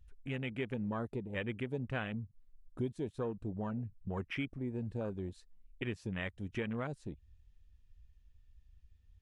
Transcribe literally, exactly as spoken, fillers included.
in a given market at a given time, goods are sold to one more cheaply than to others. It is an act of generosity.